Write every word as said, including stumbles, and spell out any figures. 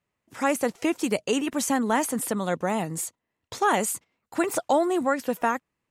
Priced at fifty to eighty percent less than similar brands. Plus, Quince only works with factories